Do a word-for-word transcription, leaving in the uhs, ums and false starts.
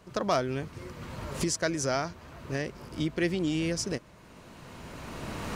O trabalho, né? Fiscalizar, né? E prevenir acidentes.